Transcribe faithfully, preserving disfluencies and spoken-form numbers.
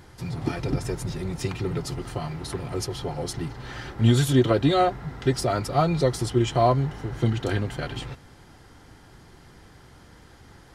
und so weiter, dass du jetzt nicht irgendwie zehn Kilometer zurückfahren musst, sondern alles, was vorausliegt. Und hier siehst du die drei Dinger, klickst du eins an, sagst, das will ich haben, film mich dahin und fertig.